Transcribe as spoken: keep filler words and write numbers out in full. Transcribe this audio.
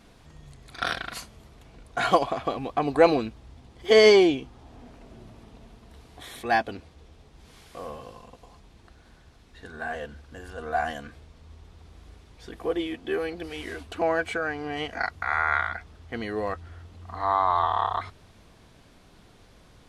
Oh, I'm, I'm a gremlin. Hey! Flapping. Oh. She's a lion. This is a lion. It's like, what are you doing to me? You're torturing me. Ah, ah. Hear me roar. Ah.